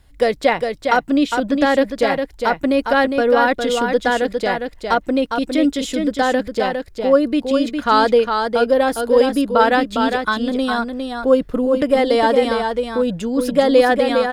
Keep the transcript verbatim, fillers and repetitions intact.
करचै, अपनी शुद्धता रखचै, अपने घर परिवार च शुद्धता रखचै, अपने किचन च शुद्धता रखचै। कोई बी चीज खा दे अगर अस कोई बी बाह्रा चीज आह्नने आं, कोई फ्रूट गै लेआ दे आं, कोई जूस गै लेआ दे आं,